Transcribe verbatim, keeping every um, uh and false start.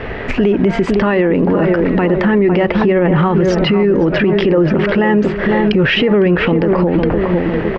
This is tiring work. By the time you get here and harvest two or three kilos of clams, you're shivering from the cold.